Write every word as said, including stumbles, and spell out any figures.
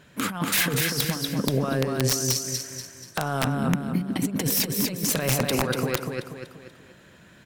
prompt for this one was, um, I think the things that I had to work with